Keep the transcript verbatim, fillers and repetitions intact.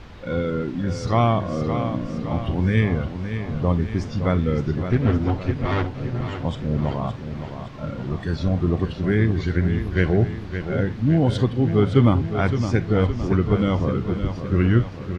Euh, il sera euh, en tournée dans les festivals de l'été, ne le manquez pas. Je pense qu'on aura euh, l'occasion de le retrouver, Jérémy Frérot. Euh, nous, on se retrouve demain à dix-sept heures pour le bonheur euh, de Petit Curieux.